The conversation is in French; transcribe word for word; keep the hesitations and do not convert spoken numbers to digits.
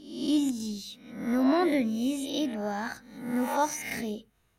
Il dit, nos mains de Denise, Édouard, nos forces créent.